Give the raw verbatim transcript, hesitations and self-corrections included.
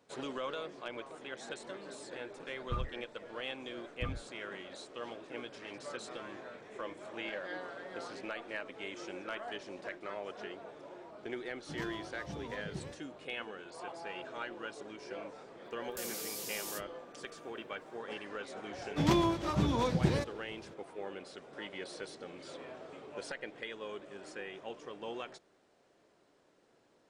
Lou Rhoda, I'm with FLIR Systems, and today we're looking at the brand new M Series thermal imaging system from FLIR. This is night navigation, night vision technology. The new M Series actually has two cameras. It's a high resolution thermal imaging camera, six forty by four eighty resolution, twice the range performance of previous systems. The second payload is a ultra low lux